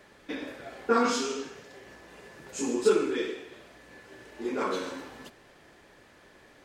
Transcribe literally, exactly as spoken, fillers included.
当时主政的领导人